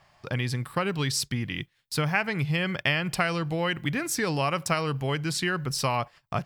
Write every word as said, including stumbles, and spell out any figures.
and he's incredibly speedy. So having him and Tyler Boyd, we didn't see a lot of Tyler Boyd this year, but saw a